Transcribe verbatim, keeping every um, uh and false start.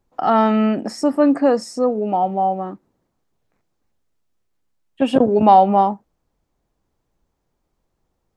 嗯，斯芬克斯无毛猫吗？就是无毛猫。